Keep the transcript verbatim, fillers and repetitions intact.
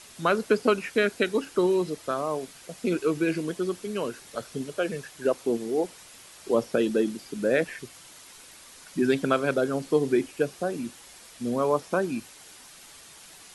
Mas o pessoal diz que é, que é gostoso e tal. Assim, eu vejo muitas opiniões. Assim, muita gente que já provou o açaí daí do Sudeste dizem que na verdade é um sorvete de açaí. Não é o açaí.